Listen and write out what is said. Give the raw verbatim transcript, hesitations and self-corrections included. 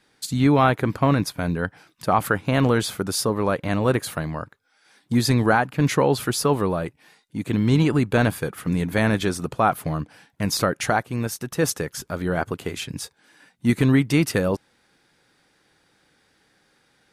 U I components vendor to offer handlers for the Silverlight Analytics Framework. Using R A D controls for Silverlight, you can immediately benefit from the advantages of the platform and start tracking the statistics of your applications. You can read details